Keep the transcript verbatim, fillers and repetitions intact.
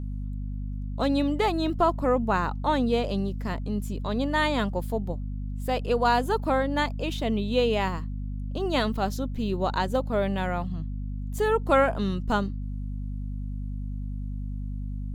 Onyim dɛ nyimpa kor bɔ a ɔnyɛ enyika nti ɔnye n'ayankofo bɔ. Sɛ ewɔ adzekor na ehwɛ no yie a, inya mfaso pii wɔ adzekor nara ho. Tir kor mpam.